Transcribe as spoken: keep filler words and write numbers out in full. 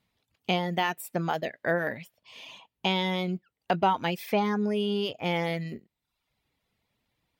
and that's the Mother Earth. And about my family and